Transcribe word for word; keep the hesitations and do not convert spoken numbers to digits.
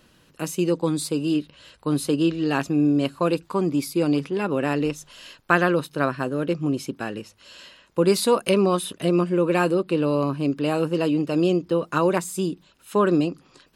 ha sido conseguir, conseguir las mejores condiciones laborales para los trabajadores municipales. Por eso hemos, hemos logrado que los empleados del ayuntamiento ahora sí formen